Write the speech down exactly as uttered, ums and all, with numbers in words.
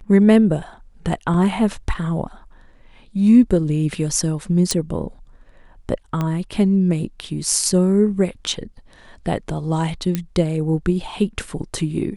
Remember that I have power. You believe yourself miserable, but I can make you so wretched that the light of day will be hateful to you.